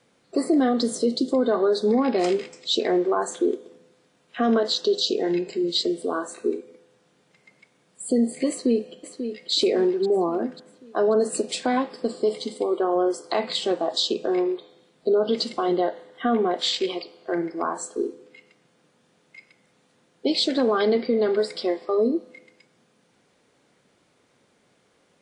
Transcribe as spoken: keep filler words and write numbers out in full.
This amount is fifty-four dollars more than she earned last week. How much did she earn in commissions last week? Since this week, this week she earned more, I want to subtract the fifty-four dollars extra that she earned in order to find out how much she had earned last week. Make sure to line up your numbers carefully.